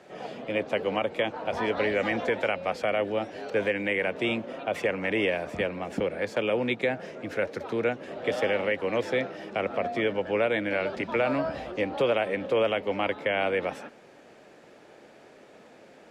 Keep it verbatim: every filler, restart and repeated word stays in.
en esta comarca ha sido precisamente traspasar agua desde el Negratín hacia Almería, hacia Almanzora. Esa es la única infraestructura que se le reconoce al Partido Popular en el altiplano y en toda la, en toda la comarca de Baza.